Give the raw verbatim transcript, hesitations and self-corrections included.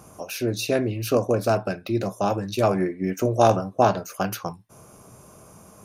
是迁民社会在本地的华文教育与中华文化的传承。